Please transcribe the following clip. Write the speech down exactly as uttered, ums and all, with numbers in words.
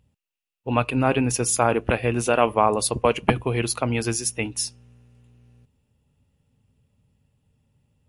O maquinário necessário para realizar a vala só pode percorrer os caminhos existentes.